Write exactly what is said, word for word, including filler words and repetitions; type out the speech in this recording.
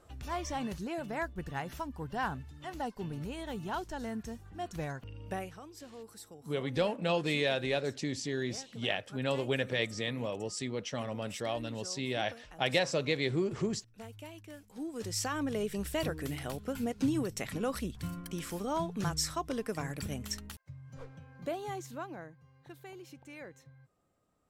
Wij zijn het leerwerkbedrijf van Cordaan en wij combineren jouw talenten met werk. Bij Hanze Hogeschool. Well, we don't know the uh, the other two series yet. We know that Winnipeg's in. Well, we'll see what Toronto, Montreal, and then we'll see. Uh, I guess I'll give you who who's. Wij kijken hoe we de samenleving verder kunnen helpen met nieuwe technologie, die vooral maatschappelijke waarde brengt. Ben jij zwanger? Gefeliciteerd!